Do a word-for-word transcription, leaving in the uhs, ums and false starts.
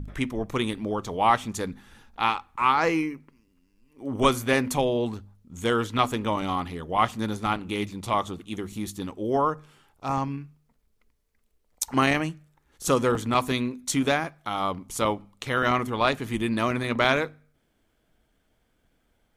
People were putting it more to Washington. Uh, I was then told there's nothing going on here. Washington is not engaged in talks with either Houston or um, Miami. So there's nothing to that. Um, so carry on with your life if you didn't know anything about it.